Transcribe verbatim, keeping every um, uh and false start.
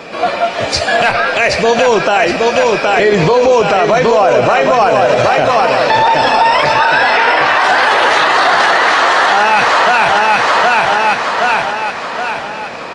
Eles vão voltar, eles vão voltar. Eles vão voltar, vai embora, vai embora, vai embora.